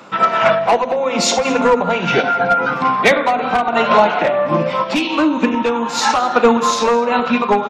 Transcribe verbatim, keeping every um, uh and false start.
All the boys, swing the girl behind you. Everybody promenade like that. Keep moving, don't stop it, don't slow down, keep it going.